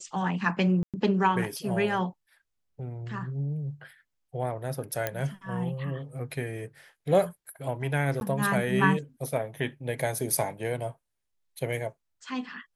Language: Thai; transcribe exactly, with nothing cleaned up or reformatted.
oil ค่ะเป็นเป็น raw base material oil อืค่ะมว้าวน่าสนใจนะใช่อ๋อค่ะโอเคแล้วอ๋อมีน่าจะต้องทำงานใช้ประมาณภาษาอังกฤษในการสื่อสารเยอะเนาะใช่ไหมครับใช่ค่ะ